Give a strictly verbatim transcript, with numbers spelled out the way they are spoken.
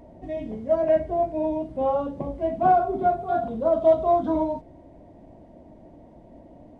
Migliore tuo butto, perché fa un gioco di losso tuo giù.